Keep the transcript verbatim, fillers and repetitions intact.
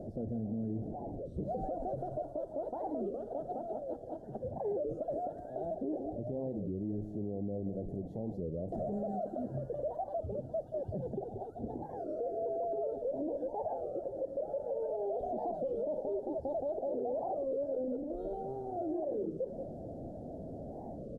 So I can ignore you. I can't wait to go to your funeral knowing that I could have changed that up.